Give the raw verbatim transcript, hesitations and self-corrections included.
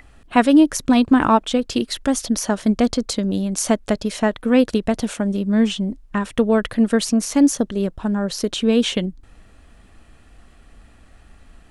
Having explained my object, he expressed himself indebted to me and said that he felt greatly better from the immersion, afterward conversing sensibly upon our situation.